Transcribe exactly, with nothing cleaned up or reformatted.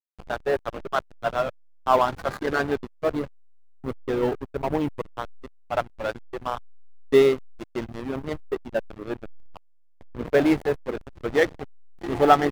Gracias, estamos de avanza cien años de historia. Nos quedó un tema muy importante para mejorar el tema de, de el medio ambiente y la salud de nuestros. Muy felices por este proyecto, no solamente